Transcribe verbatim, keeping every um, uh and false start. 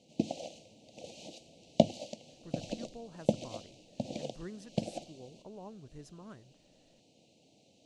For the pupil has a body, and brings it to school along with his mind.